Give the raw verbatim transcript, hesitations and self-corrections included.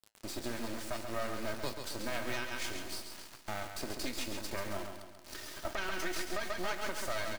considering on the front row in their books and their reactions uh, to the teaching that's going on. A boundary microphone